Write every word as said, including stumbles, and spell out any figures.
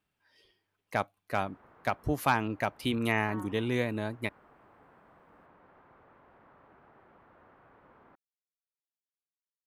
กับกับกับผู้ฟังกับทีมงานอยู่เรื่อยๆเนอะอย่าง